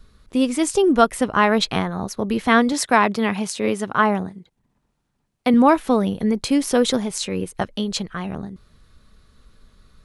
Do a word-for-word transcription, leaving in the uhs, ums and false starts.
The existing books of Irish annals will be found described in our Histories of Ireland, and more fully in the two social histories of ancient Ireland.